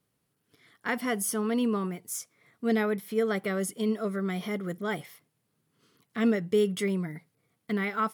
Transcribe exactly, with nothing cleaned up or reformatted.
I've had so many moments when I would feel like I was in over my head with life. I'm a big dreamer, and I often